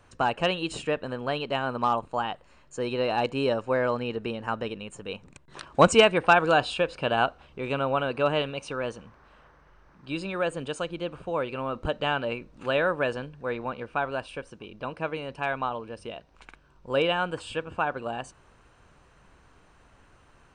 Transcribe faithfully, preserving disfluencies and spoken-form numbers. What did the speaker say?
by cutting each strip and then laying it down in the model flat, so you get an idea of where it'll need to be and how big it needs to be. Once you have your fiberglass strips cut out, you're going to want to go ahead and mix your resin. Using your resin just like you did before, you're going to want to put down a layer of resin where you want your fiberglass strips to be. Don't cover the entire model just yet. Lay down the strip of fiberglass.